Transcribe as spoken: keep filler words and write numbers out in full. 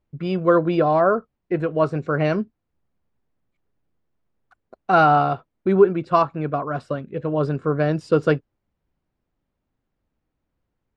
be where we are if it wasn't for him. Uh, we wouldn't be talking about wrestling if it wasn't for Vince. So it's like,